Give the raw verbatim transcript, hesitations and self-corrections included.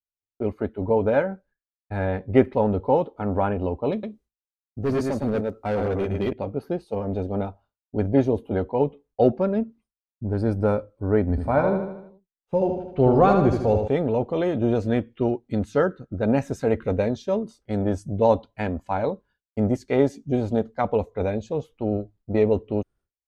feel free to go there, uh, git clone the code and run it locally. This is something that I already did, obviously, so I'm just gonna, with Visual Studio Code, open it. This is the README file. So to run this whole thing locally, you just need to insert the necessary credentials in this .m file. In this case, you just need a couple of credentials to be able to